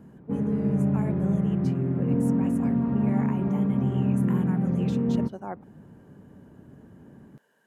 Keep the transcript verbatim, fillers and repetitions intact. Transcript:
We lose our ability to express our queer identities and our relationships with our